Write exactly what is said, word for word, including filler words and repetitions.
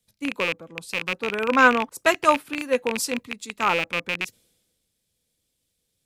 articolo per l'Osservatore Romano, spetta offrire con semplicità la propria risposta